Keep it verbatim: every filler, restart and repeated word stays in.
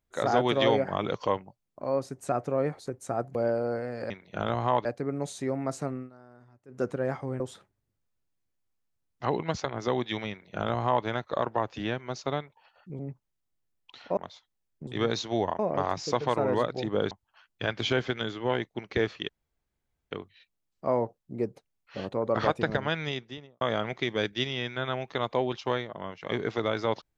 ساعات ازود يوم على رايح. الاقامه. اه ست ساعات رايح وست ساعات ب... يعني لو هقعد، اعتبر نص يوم مثلا هتبدأ تريحه هنا توصل. هقول مثلا هزود يومين، يعني لو هقعد هناك اربع ايام مثلا، مم. اه مثلا يبقى مظبوط. اسبوع اه مع تدخل السفر ترسل على والوقت اسبوع. يبقى أسبوع. يعني انت شايف ان اسبوع يكون كافي أوي؟ اه جدا، لو هتقعد اربع حتى ايام هنا. كمان يديني اه يعني ممكن يبقى يديني ان انا ممكن اطول شويه، أنا مش افرض عايز اقعد